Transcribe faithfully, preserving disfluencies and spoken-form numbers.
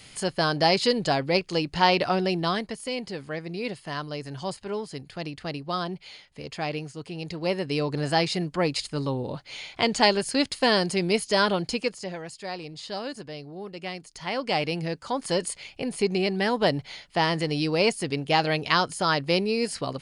The Foundation directly paid only nine percent of revenue to families and hospitals in twenty twenty-one. Fair Trading's looking into whether the organisation breached the law. And Taylor Swift fans who missed out on tickets to her Australian shows are being warned against tailgating her concerts in Sydney and Melbourne. Fans in the U S have been gathering outside venues while the